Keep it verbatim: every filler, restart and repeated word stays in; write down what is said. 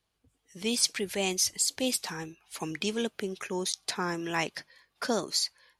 This prevents spacetime from developing closed time-like curves,